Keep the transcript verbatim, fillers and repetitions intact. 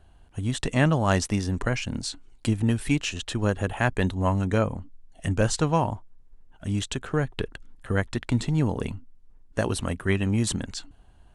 I used to analyze these impressions, give new features to what had happened long ago, and best of all, I used to correct it, correct it continually. That was my great amusement.